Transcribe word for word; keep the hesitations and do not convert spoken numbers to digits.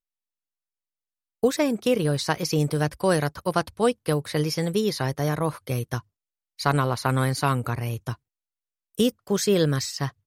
Usein kirjoissa esiintyvät koirat ovat poikkeuksellisen viisaita ja rohkeita, sanalla sanoen sankareita. Itku silmässä,